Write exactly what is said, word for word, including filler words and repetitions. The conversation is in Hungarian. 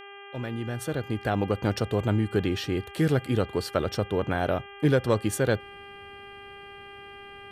Amennyiben szeretnéd támogatni a csatorna működését, kérlek iratkozz fel a csatornára, illetve aki szeret,